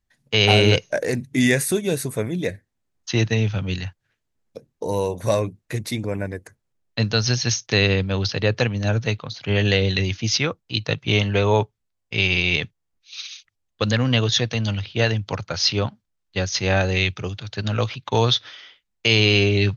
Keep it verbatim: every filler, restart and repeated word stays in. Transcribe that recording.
Al- Eh, eh, ¿Y es suyo, es su familia? sí, es de mi familia. Oh, wow, qué chingón, la neta. Entonces, este, me gustaría terminar de construir el, el edificio y también luego eh, poner un negocio de tecnología de importación, ya sea de productos tecnológicos, eh,